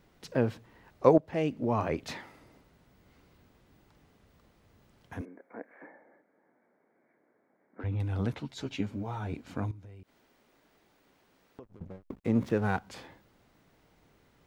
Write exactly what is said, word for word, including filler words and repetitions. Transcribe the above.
of opaque white. And let's bring in a little touch of white from the into that